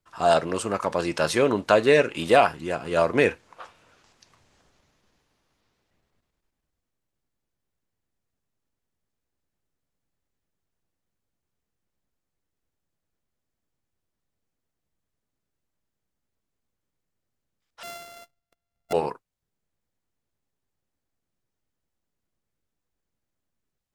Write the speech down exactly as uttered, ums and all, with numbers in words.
a darnos una capacitación, un taller y ya, y a, y a dormir. Por,